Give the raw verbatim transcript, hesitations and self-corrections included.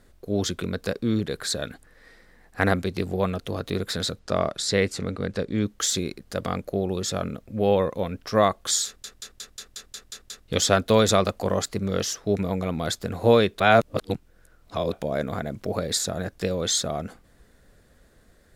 kuusikymmentäyhdeksän. Hänhän piti vuonna tuhatyhdeksänsataaseitsemänkymmentäyksi tämän kuuluisan War on Drugs, jossa hän toisaalta korosti myös huumeongelmaisten hoitoa, paino hänen puheissaan ja teoissaan.